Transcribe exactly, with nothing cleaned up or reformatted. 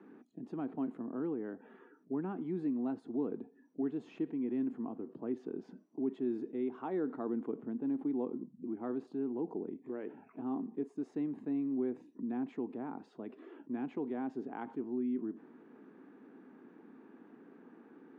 And to my point from earlier, we're not using less wood. We're just shipping it in from other places, which is a higher carbon footprint than if we lo- we harvested it locally. Right. Um, it's the same thing with natural gas. Like natural gas is actively re-